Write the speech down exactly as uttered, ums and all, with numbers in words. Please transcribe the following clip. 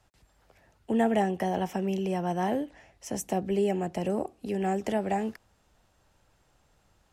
Una branca de la família Abadal s'establí a Mataró i una altra branca